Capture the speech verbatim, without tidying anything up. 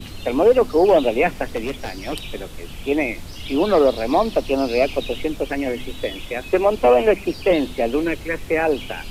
El modelo que hubo en realidad hasta hace diez años, pero que tiene, si uno lo remonta, tiene en realidad cuatrocientos años de existencia, se montaba en la existencia de una clase alta